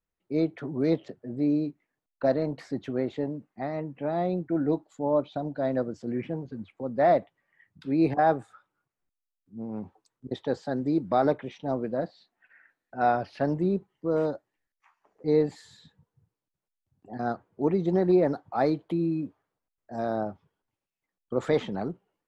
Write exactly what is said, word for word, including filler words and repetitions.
it with the current situation and trying to look for some kind of a solution. And for that, we have um, Mister Sandeep Balakrishna with us. Uh, Sandeep uh, is uh, originally an I T uh, professional,